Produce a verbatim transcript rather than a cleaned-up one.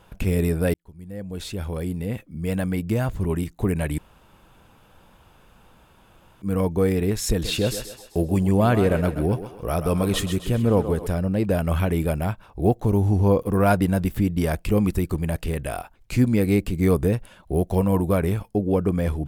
Kerĩ thaa ikũmi na ĩmwe cia hwaĩ-inĩ, mĩena mĩingĩ ya bũrũri kũrĩ na riũa mĩrongo ĩrĩ Celsius, ũgunyu wa rĩera naguo ũrathoma gĩcunjĩ kĩa mĩrongo ĩtano na ithano harĩ igana, gũkũ rũhuho rũrathiĩ na thibindi ya kilomita ikũmi na kenda. Kiumia gĩkĩ gĩothe gũkorwo na ũrugarĩ, ũguo andũ mehu